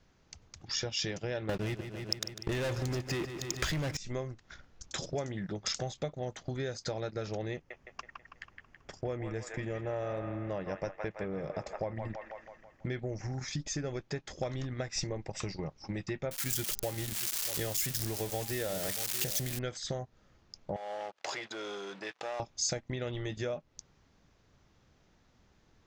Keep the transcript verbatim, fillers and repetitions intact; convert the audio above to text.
Vous cherchez Real Madrid. Et là, vous mettez prix maximum trois mille. Donc, je pense pas qu'on va en trouver à cette heure-là de la journée. trois mille, est-ce qu'il y en a? Non, il n'y a pas de pep à trois mille. Mais bon, vous vous fixez dans votre tête trois mille maximum pour ce joueur. Vous mettez pas plus de trois mille. Et ensuite, vous le revendez à quatre mille neuf cents en prix de départ, cinq mille en immédiat.